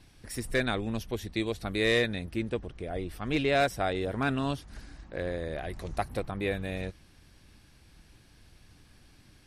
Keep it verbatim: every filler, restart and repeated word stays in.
Existen algunos positivos también en Quinto porque hay familias, hay hermanos, eh, hay contacto también. Eh,